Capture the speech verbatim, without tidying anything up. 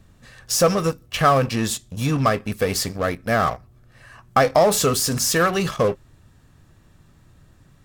some of the challenges you might be facing right now. I also sincerely hope